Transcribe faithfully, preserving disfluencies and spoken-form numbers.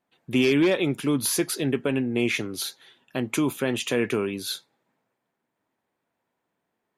The area includes six independent nations and two French territories.